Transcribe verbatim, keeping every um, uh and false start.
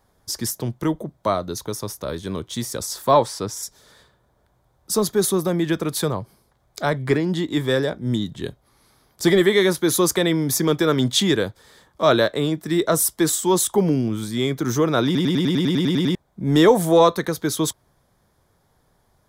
que estão preocupadas com essas tais de notícias falsas são as pessoas da mídia tradicional. A grande e velha mídia. Significa que as pessoas querem se manter na mentira? Olha, entre as pessoas comuns e entre o jornalismo, meu voto é que as pessoas